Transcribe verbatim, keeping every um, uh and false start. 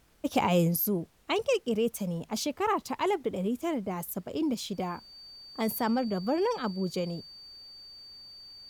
take a yanzu. An ƙirƙire ta ne a shekara ta alif ɗari tara da saba'in da shida. An samar da birnin Abuja ne